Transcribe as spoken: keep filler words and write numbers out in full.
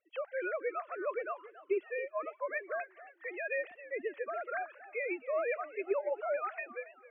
Yo es lo que baja, lo que baja. Y sigo los comentarios. Que ya les, que ya se van atrás. Que historia más que yo,